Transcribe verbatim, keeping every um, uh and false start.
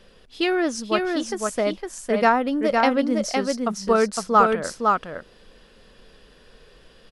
Here is what, Here he, is has what said he has said regarding the regarding evidences, the evidences of bird slaughter. Bird slaughter.